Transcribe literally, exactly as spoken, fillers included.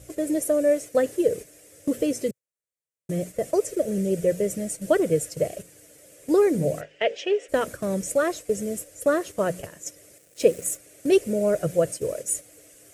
for business owners like you who faced a that ultimately made their business what it is today. Learn more at chase.com slash business slash podcast. Chase, make more of what's yours.